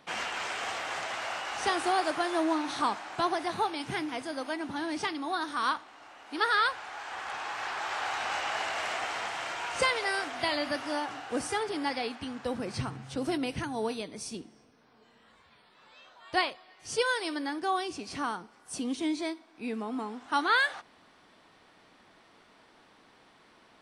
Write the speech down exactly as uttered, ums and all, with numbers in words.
向所有的观众问好，包括在后面看台座的观众朋友们，向你们问好，你们好。下面呢带来的歌，我相信大家一定都会唱，除非没看过我演的戏。对，希望你们能跟我一起唱《情深深雨蒙蒙》，好吗？